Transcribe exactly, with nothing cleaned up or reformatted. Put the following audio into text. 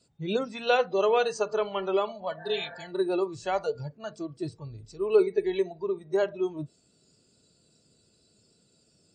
నెల్లూరు జిల్లా దొరవారి సత్రం మండలం వడ్రి కండ్రిగలో విషాద ఘటన చోటు చేసుకుంది. చెరువులో ఈతకెళ్లి ముగ్గురు విద్యార్థులు